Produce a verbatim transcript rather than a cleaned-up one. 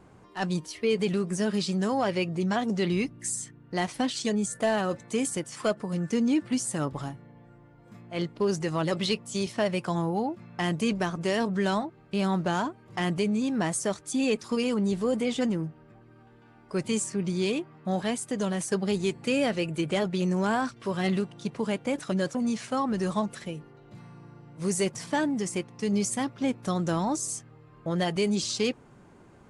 Habituée des looks originaux avec des marques de luxe, la fashionista a opté cette fois pour une tenue plus sobre. Elle pose devant l'objectif avec en haut, un débardeur blanc, et en bas, un denim assorti et troué au niveau des genoux. Côté souliers, on reste dans la sobriété avec des derbies noirs pour un look qui pourrait être notre uniforme de rentrée. Vous êtes fan de cette tenue simple et tendance? On a déniché